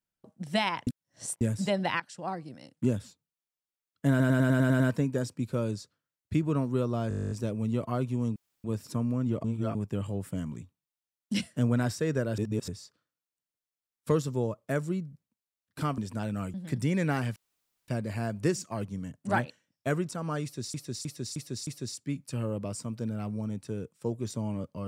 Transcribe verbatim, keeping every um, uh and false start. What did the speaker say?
that yes. than the actual argument. Yes. And I, and, I, and I think that's because people don't realize that when you're arguing with someone, you're arguing with their whole family. And when I say that, I say this. First of all, every comment is not an argument. Mm-hmm. Kadeen and I have had to have this argument. Right. right. Every time I used to, used to, used to, used to, used to speak to her about something that I wanted to focus on or, or